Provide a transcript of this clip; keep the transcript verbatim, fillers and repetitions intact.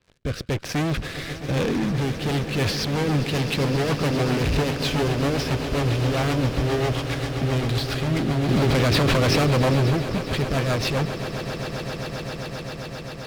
perspective, euh, de quelques semaines ou quelques mois, comme on le fait actuellement, c'est pas viable pour l'industrie où l'opération forestière demande beaucoup de préparation.